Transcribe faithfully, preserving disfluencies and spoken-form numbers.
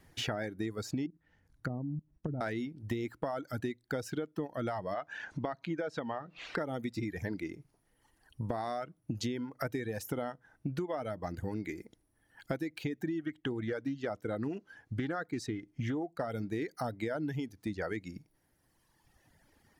ਸ਼ਾਇਰ ਦੇ ਵਸਨੀਕ ਕੰਮ, ਪੜ੍ਹਾਈ, ਦੇਖਭਾਲ ਅਤੇ ਕਸਰਤ ਤੋਂ ਇਲਾਵਾ ਬਾਕੀ ਦਾ ਸਮਾਂ ਘਰਾਂ ਵਿੱਚ ਹੀ ਰਹਿਣਗੇ। ਬਾਰ, ਜਿਮ ਅਤੇ ਰੈਸਤਰਾਂ ਦੁਬਾਰਾ ਬੰਦ ਹੋਣਗੇ ਅਤੇ ਖੇਤਰੀ ਵਿਕਟੋਰੀਆ ਦੀ ਯਾਤਰਾ ਨੂੰ ਬਿਨਾਂ ਕਿਸੇ ਯੋਗ ਕਾਰਨ ਦੇ ਆਗਿਆ ਨਹੀਂ ਦਿੱਤੀ ਜਾਵੇਗੀ।